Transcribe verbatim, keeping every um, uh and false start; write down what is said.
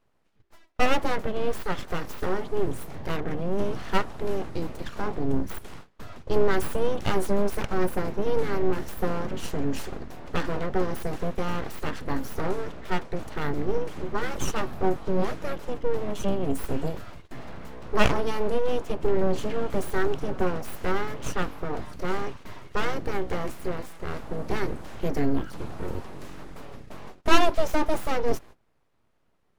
ما درباره سخت افزار نیست، درباره حق انتخاب ماست. این مسیر از روز آزادی نرم افزار شروع شد و حالا به آزادی در سخت افزار، حق تبلیغ و شفافیت در تکنولوژی رسیده و آینده تکنولوژی رو به سمت بازتر، شفافتر و در دسترستر بودن هدایت می‌کنید. در اپیزود صد